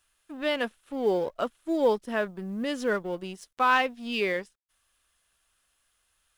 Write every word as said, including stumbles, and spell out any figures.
I've been a fool, a fool to have been miserable these five years.